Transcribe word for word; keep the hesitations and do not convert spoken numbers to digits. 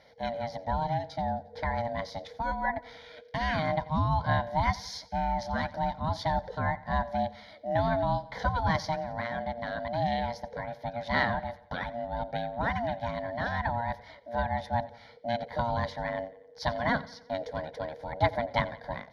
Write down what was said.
and his ability to carry the message forward. And all of this is likely also part of the normal coalescing around a nominee as the party figures out if Biden will be running again or not, or if voters would need to coalesce around someone else in twenty twenty-four, different Democrat.